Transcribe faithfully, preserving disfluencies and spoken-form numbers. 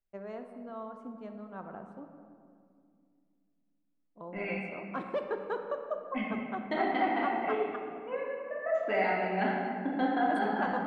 ¿Te ves no sintiendo un abrazo o un beso? Eh, no sé, amiga. Es que cuando